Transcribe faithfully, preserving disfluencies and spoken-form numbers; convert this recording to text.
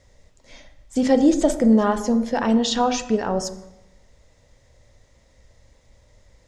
Sie verließ das Gymnasium für eine Schauspielausbildung.